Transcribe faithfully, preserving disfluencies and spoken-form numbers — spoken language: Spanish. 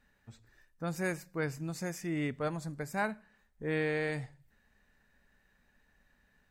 Entonces, pues no sé si podemos empezar. Eh,